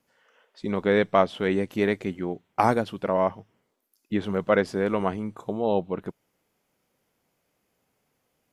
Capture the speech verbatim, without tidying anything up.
sino que de paso ella quiere que yo haga su trabajo. Y eso me parece de lo más incómodo porque